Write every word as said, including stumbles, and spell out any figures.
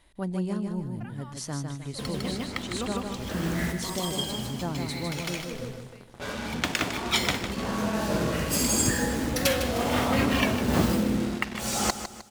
When the young woman heard the sound of his voice, she stopped and stared at him with eyes wide.